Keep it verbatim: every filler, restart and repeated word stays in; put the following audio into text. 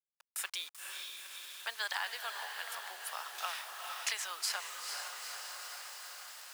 Fordi man ved da aldrig, hvornår man får brug for at klæde sig ud som